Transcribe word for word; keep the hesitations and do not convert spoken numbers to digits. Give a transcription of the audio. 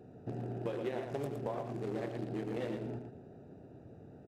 But yeah, some of the bosses they actually zoom in.